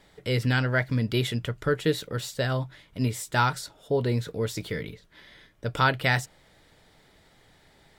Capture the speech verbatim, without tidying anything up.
It is not a recommendation to purchase or sell any stocks, holdings, or securities. The podcast